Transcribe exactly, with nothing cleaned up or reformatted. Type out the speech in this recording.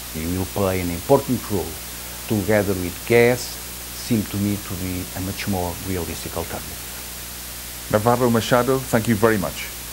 It will play an important role. Together with gas, seemed to me to be a much more realistic alternative. Navarro Machado, thank you very much.